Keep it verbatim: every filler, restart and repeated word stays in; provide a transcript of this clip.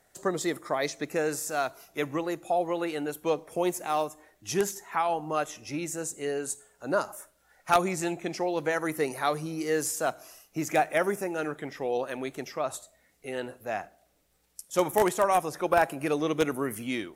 supremacy of Christ because uh, it really, Paul really in this book points out just how much Jesus is enough, how he's in control of everything, how he is, uh, he's got everything under control, and we can trust in that. So before we start off, let's go back and get a little bit of review.